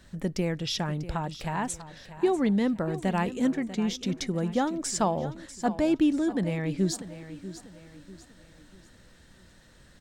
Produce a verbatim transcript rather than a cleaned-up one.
the Dare to Shine podcast, you'll remember that I introduced you to a young soul, a baby luminary who's